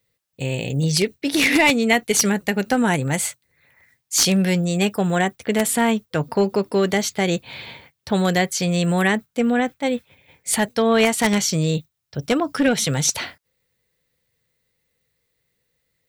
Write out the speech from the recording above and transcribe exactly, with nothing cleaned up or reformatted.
えー、にじゅっぴきぐらいになってしまったこともあります。新聞に猫もらってくださいと広告を出したり、友達にもらってもらったり、里親探しにとても苦労しました。